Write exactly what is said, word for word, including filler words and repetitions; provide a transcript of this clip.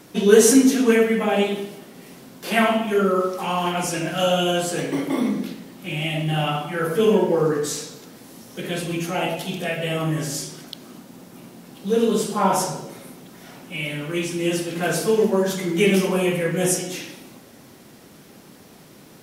Listen to everybody, count your ahs and uhs and, and uh, your filler words, because we try to keep that down as little as possible. And the reason is because filler words can get in the way of your message.